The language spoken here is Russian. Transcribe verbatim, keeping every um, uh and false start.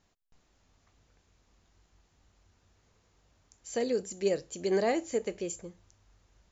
салют сбер тебе нравится эта песня